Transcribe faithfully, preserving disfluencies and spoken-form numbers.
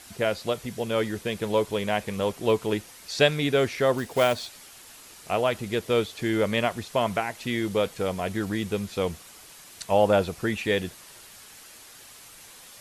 podcast. Let people know you're thinking locally and acting lo- locally. Send me those show requests. I like to get those too. I may not respond back to you, but um, I do read them, so all that is appreciated.